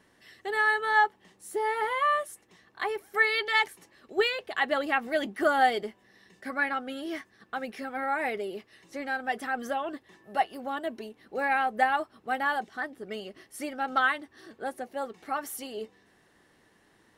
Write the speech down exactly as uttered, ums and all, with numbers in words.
And I'm obsessed. Are you free next week? I bet we have really good. Come right on me. I mean, camaraderie. So you're not in my time zone, but you wanna be. Where art thou? Why not a pun to me? See in my mind, let's fulfill the prophecy.